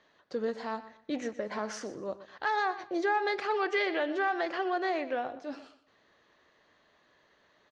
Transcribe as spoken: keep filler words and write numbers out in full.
就被他一直被他数落啊！你居然没看过这个，你居然没看过那个，就